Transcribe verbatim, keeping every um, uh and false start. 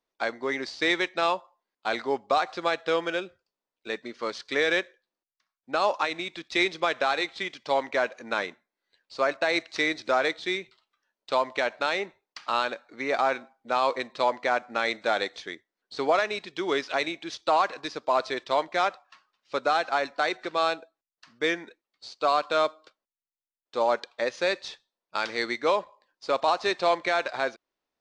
I'm going to save it now. I'll go back to my terminal. Let me first clear it. Now I need to change my directory to Tomcat nine. So I'll type change directory, Tomcat nine, and we are now in Tomcat nine directory. So what I need to do is I need to start this Apache Tomcat. For that I'll type command bin startup dot sh, and here we go. So Apache Tomcat has